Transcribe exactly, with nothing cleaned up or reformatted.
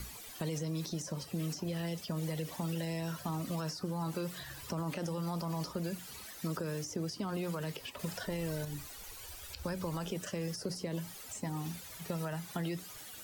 Enfin, les amis qui sortent fumer une cigarette, qui ont envie d'aller prendre l'air. Enfin, on reste souvent un peu dans l'encadrement, dans l'entre-deux. Donc euh, c'est aussi un lieu, voilà, que je trouve très, euh, ouais, pour moi, qui est très social. C'est un, voilà, un lieu